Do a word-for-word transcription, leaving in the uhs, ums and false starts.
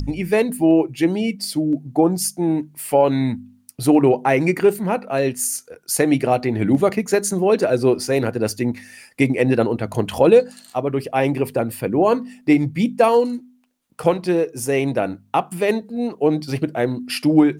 ein Event, wo Jimmy zugunsten von Solo eingegriffen hat, als Sammy gerade den Helluva-Kick setzen wollte. Also Zayn hatte das Ding gegen Ende dann unter Kontrolle, aber durch Eingriff dann verloren. Den Beatdown konnte Zayn dann abwenden und sich mit einem Stuhl